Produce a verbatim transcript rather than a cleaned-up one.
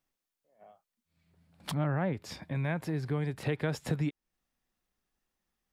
All right, and that is going to take us to the